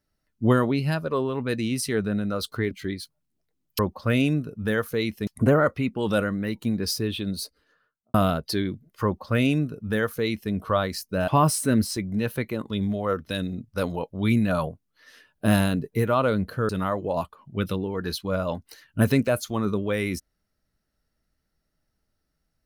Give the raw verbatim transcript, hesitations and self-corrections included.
where we have it a little bit easier than in those creative trees. Proclaim their faith. There are people that are making decisions uh, to proclaim their faith in Christ that costs them significantly more than, than what we know. And it ought to encourage in our walk with the Lord as well. And I think that's one of the ways